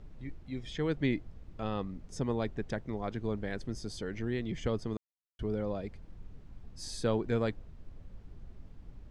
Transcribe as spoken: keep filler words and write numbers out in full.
You, you've shared with me um, some of like the technological advancements to surgery, and you showed some of the where they're like, so they're like